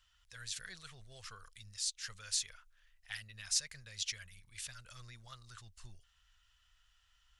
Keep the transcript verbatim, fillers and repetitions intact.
There is very little water in this traversia, and in our second day's journey we found only one little pool.